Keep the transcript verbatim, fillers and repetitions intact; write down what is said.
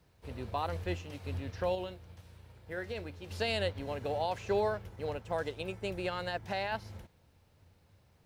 You can do bottom fishing, you can do trolling. Here again, we keep saying it, you want to go offshore, you want to target anything beyond that pass.